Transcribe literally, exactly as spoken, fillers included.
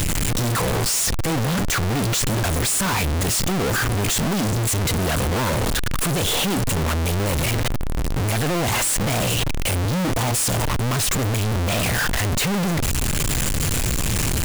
Eagles, they want to reach the other side of this door which leads into the other world, for they hate the one they live in. Nevertheless, they, and you also, must remain there until you...